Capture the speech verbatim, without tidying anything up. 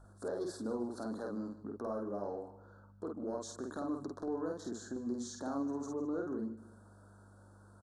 Faith, no, thank heaven, replied Raoul. But what's become of the poor wretches whom these scoundrels were murdering?